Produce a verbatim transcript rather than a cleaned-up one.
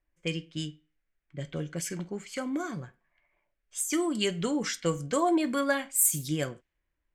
Старики: да только сынку все мало. Всю еду, что в доме была, съел.